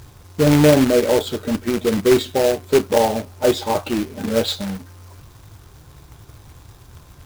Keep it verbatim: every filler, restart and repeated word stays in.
Young men may also compete in baseball, football, ice hockey, and wrestling.